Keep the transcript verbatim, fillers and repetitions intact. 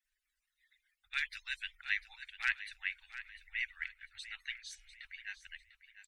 About eleven, I walked back to my home in Maybury. There was nothing to be happening.